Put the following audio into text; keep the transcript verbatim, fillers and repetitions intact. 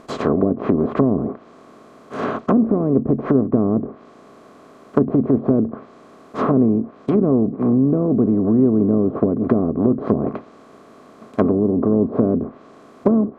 for what she was drawing. I'm drawing a picture of God. Her teacher said, honey, you know, nobody really knows what God looks like. And the little girl said, well,